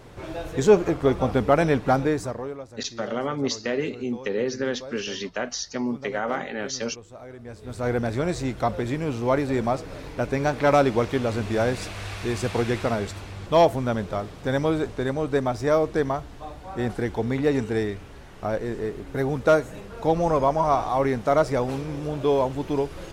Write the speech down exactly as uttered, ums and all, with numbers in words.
Eso el contemplar en el plan de desarrollo de las es parlava amb misteri i interès de les preciositats que amuntegava en els seus... Nuestras agremiaciones y campesinos, usuarios y demás la tengan clara, al igual que las entidades eh, se proyectan a esto. No, fundamental. Tenemos, tenemos demasiado tema, entre comillas, y entre... Eh, eh, pregunta cómo nos vamos a orientar hacia un mundo, a un futuro